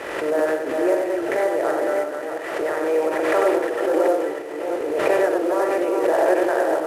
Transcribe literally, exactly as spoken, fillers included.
زيادة السكان يعني وتطور الاقتصادي كان بالماضي إذا أردنا